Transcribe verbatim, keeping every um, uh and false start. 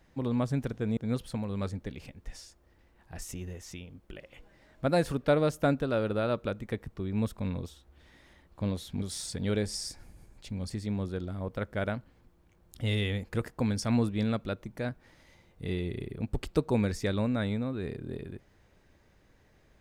Somos los más entretenidos, pues somos los más inteligentes. Así de simple. Van a disfrutar bastante, la verdad, la plática que tuvimos con los, con los, los señores chingosísimos de la otra cara. Eh, creo que comenzamos bien la plática. Eh, un poquito comercialona ahí, ¿no? De, de, de